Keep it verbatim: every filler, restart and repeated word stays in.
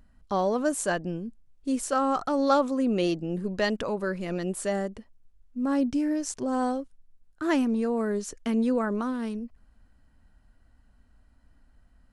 All of a sudden, he saw a lovely maiden who bent over him and said, "My dearest love, I am yours and you are mine.